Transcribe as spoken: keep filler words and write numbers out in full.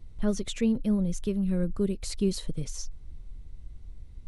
Helle's extreme illness giving her a good excuse for this.